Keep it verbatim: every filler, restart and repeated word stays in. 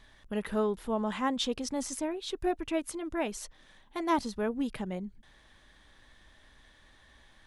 When a cold, formal handshake is necessary, she perpetrates an embrace, and that is where we come in.